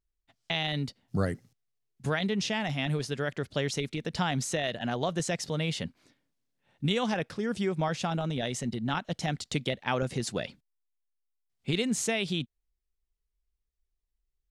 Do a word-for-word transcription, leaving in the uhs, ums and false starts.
And right. Brendan Shanahan, who was the director of player safety at the time, said, and I love this explanation, Neil had a clear view of Marchand on the ice and did not attempt to get out of his way. He didn't say he